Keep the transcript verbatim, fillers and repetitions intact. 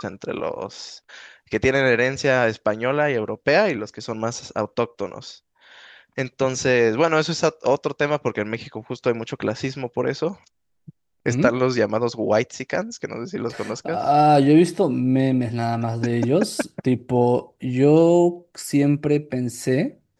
entre los que tienen herencia española y europea y los que son más autóctonos. Entonces, bueno, eso es ot- otro tema porque en México justo hay mucho clasismo por eso. Están Ujú. los llamados whitexicans, que no sé si los conozcas. Ah, yo he visto memes nada más de ellos. Tipo, yo siempre pensé